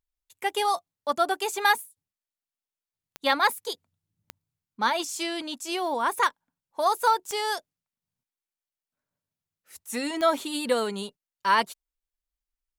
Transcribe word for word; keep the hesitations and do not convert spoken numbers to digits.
きっかけをお届けします。山好き、毎週日曜朝放送中。普通のヒーローに飽き